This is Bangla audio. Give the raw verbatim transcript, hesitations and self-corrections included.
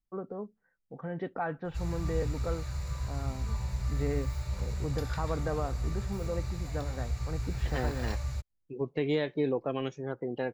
বলতো ওখানে যে কালচার সম্বন্ধে, লোকাল যে ওদের খাবার দাবার, ওদের সম্বন্ধে অনেক কিছু জানা যায়, অনেক কিছু শেখা হ্যাঁ যায়। হ্যাঁ, ঘুরতে গিয়ে আর কি লোকাল মানুষের সাথে ইন্টারাক্ট